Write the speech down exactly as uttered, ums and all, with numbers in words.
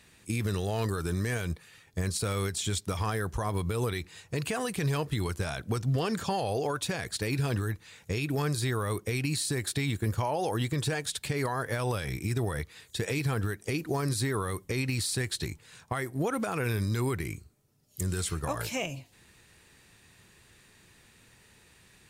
even longer than men. And so it's just the higher probability. And Kelly can help you with that with one call or text, eight hundred, eight one zero, eight zero six zero. You can call or you can text K R L A, either way, to eight hundred, eight one zero, eight zero six zero. All right, what about an annuity in this regard? Okay.